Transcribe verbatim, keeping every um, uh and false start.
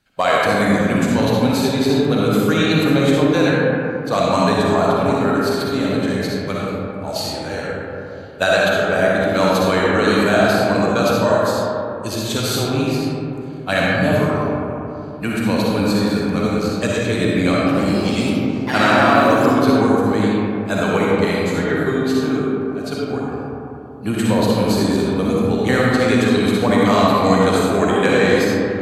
by attending the Newspost Twin Cities in Plymouth free informational dinner. It's on Monday, July twenty-third at six p m at Jake's in Plymouth. I'll see you there. That extra baggage melts away really fast, and one of the best parts is it's just so easy. I am never alone. Newspost Twin Cities in Plymouth has educated me on clean eating, and I know the foods that work for me, and the weight gain trigger foods too. That's important. Newspost Twin Cities in Plymouth will guarantee that you lose twenty pounds more in just forty days.